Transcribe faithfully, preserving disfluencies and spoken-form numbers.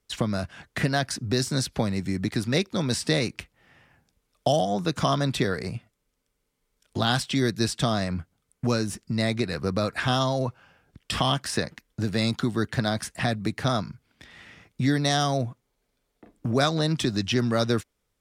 from a Canucks business point of view, because make no mistake, all the commentary last year at this time was negative about how toxic the Vancouver Canucks had become. You're now well into the Jim Rutherford